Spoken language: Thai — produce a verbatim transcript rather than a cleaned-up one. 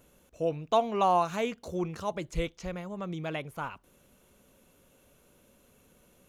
ผมต้องรอให้คุณเข้าไปเช็คใช่ไหมว่ามันมีแมลงสาบ